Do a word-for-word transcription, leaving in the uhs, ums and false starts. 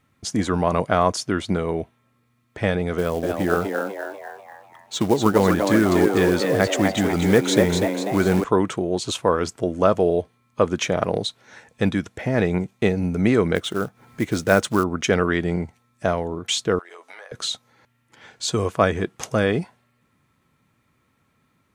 So these are mono outs. There's no panning available here. So what we're going to do is actually do the mixing within Pro Tools as far as the level of the channels and do the panning in the Mio Mixer, because that's where we're generating our stereo mix. So if I hit play,